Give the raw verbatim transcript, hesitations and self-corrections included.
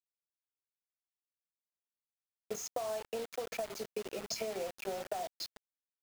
The spy infiltrated the interior through a vent.